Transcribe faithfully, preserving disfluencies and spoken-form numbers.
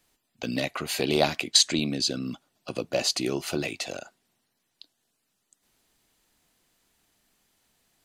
the necrophiliac extremism of a bestial fellator.